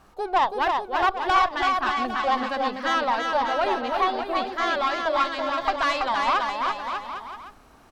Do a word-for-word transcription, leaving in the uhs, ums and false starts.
กูบอกว่ารอบๆในสัตว์หนึ่งตัวมันจะมีห้าร้อยตัวเพราะว่าอยู่ในห้องมีห้าร้อยตัวไงมึงไม่เข้าใจหรอ